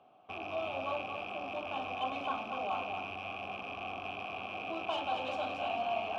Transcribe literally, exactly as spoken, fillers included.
พูดไปเขาจะไม่สนใจอะไรอ่ะ